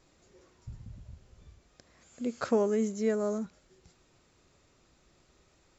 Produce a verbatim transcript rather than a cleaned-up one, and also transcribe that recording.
приколы сделала